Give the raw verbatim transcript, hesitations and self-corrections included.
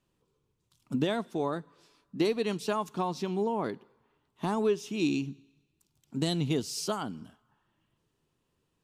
Therefore, David himself calls him Lord. How is he then his son?